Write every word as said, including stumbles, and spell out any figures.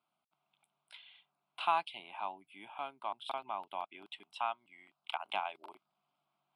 他其後與香港商貿代表團參與簡介會